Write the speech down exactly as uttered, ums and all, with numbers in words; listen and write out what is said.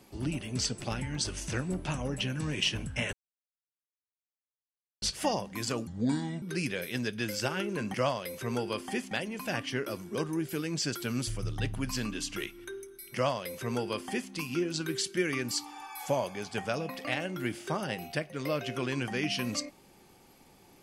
leading suppliers of thermal power generation and Fogg is a world leader in the design and drawing from over fifty manufacture of rotary filling systems for the liquids industry. Drawing from over fifty years of experience, Fogg has developed and refined technological innovations